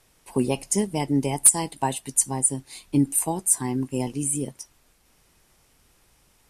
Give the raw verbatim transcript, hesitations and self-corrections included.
Projekte werden derzeit beispielsweise in Pforzheim realisiert.